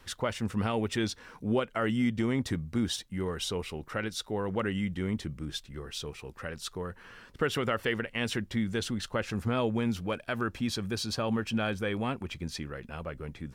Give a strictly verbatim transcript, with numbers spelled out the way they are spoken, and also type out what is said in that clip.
question from hell, which is, what are you doing to boost your social credit score? What are you doing to boost your social credit score? The person with our favorite answer to this week's question from hell wins whatever piece of This Is Hell merchandise they want, which you can see right now by going to